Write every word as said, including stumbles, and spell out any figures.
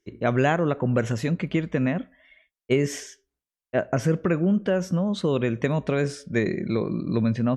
hablar o la conversación que quiere tener es hacer preguntas, ¿no? Sobre el tema, otra vez, de lo, lo mencionamos